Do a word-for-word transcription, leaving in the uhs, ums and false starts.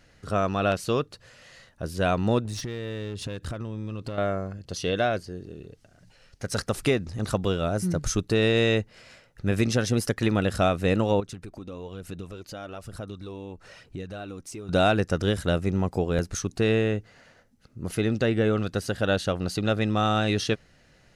מה לעשות? אז זה המוד ש... שהתחלנו ממנו את השאלה, אז אתה צריך לתפקד, אין לך ברירה, אז אתה פשוט מבין שאנשים מסתכלים עליך, ואין הוראות של פיקוד העורף, ודובר צהל, אף אחד עוד לא ידע להוציא הודעה, לתדרך, להבין מה קורה, אז פשוט מפעילים את ההיגיון ואת השכל הישר, ונסים להבין מה יושב.